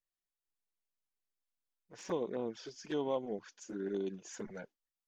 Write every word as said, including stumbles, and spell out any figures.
そう、うん、卒業はもう普通に進まない。